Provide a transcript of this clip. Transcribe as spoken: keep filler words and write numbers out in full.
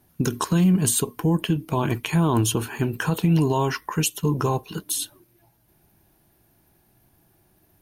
The claim is supported by accounts of him cutting large crystal goblets.